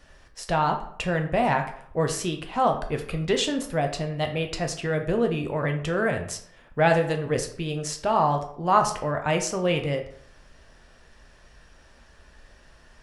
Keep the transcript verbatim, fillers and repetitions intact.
Stop, turn back, or seek help if conditions threaten that may test your ability or endurance, rather than risk being stalled, lost, or isolated.